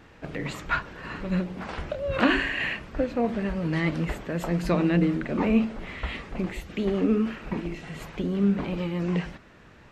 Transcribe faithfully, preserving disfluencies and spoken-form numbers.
Butters pa. So, sobrang nice. Tapos, nag-sauna din kami. Nag-steam. We use the steam and